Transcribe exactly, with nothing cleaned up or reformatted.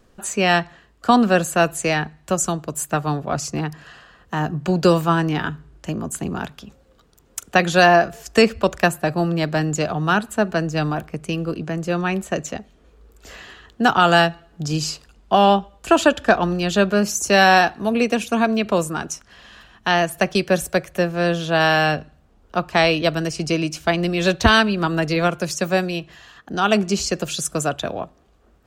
Konwersacje to są podstawą właśnie budowania tej mocnej marki. Także w tych podcastach u mnie będzie o marce, będzie o marketingu i będzie o mindsetie. No ale dziś o troszeczkę o mnie, żebyście mogli też trochę mnie poznać. Z takiej perspektywy, że okej, okay, ja będę się dzielić fajnymi rzeczami, mam nadzieję wartościowymi, no ale gdzieś się to wszystko zaczęło.